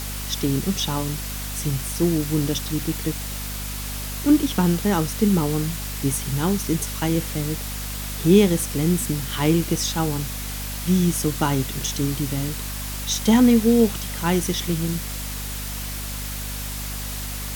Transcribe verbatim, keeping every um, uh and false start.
Stehen und Schauen sind so Wunderstiel beglückt. Und ich wandere aus den Mauern bis hinaus ins freie Feld, hehres Glänzen, heilges Schauern, wie so weit und still die Welt, Sterne hoch die Kreise schlingen,